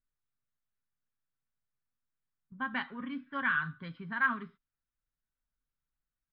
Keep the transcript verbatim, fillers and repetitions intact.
Vabbè, un ristorante, ci sarà un ristorante?